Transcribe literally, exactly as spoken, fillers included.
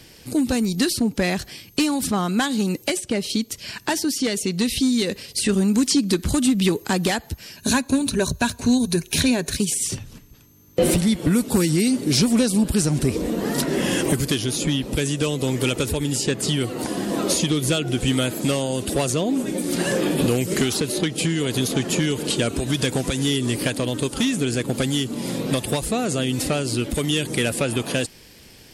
compagnie de son père, et enfin Marine Escafit, associée à ses deux filles sur une boutique de produits bio à Gap, racontent leur parcours de créatrice. Philippe Lecoyer, je vous laisse vous présenter. Écoutez, je suis président donc, de la plateforme initiative Sud-Hautes-Alpes depuis maintenant trois ans. Donc cette structure est une structure qui a pour but d'accompagner les créateurs d'entreprises, de les accompagner dans trois phases. Hein. Une phase première qui est la phase de création